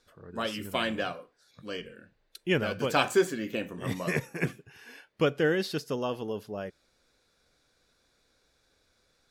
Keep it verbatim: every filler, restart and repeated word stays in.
Right, you find out later. You know, the but, toxicity came from her mother. But there is just a level of like,